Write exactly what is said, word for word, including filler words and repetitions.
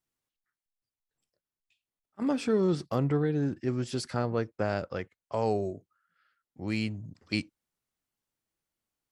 I'm not sure it was underrated. It was just kind of like that, like, oh, we we